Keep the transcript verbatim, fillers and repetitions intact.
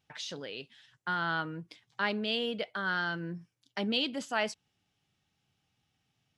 actually. Um, I made, um, I made the size